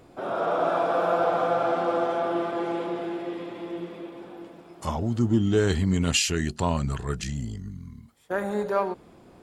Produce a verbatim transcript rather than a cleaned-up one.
أعوذ بالله من الشيطان الرجيم. شهد